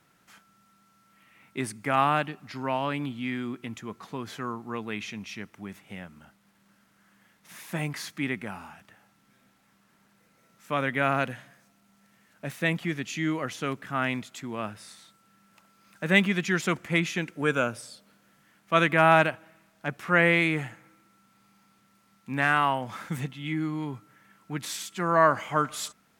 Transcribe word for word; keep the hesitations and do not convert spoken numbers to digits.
is God drawing you into a closer relationship with him. Thanks be to God. Father God, I thank you that you are so kind to us. I thank you that you're so patient with us. Father God, I pray now that you would stir our hearts